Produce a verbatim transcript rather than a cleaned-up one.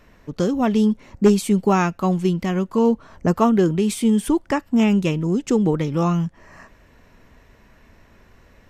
Tới Hoa Liên, đi xuyên qua công viên Taroko là con đường đi xuyên suốt cắt ngang dãy núi Trung Bộ Đài Loan.